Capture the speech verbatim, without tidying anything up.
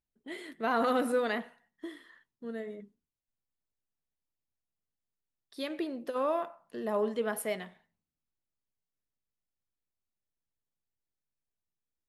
Vamos, una. Una bien. ¿Quién pintó La Última Cena?